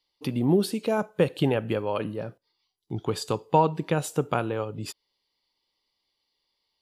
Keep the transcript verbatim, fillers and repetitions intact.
di musica per chi ne abbia voglia. In questo podcast parlerò di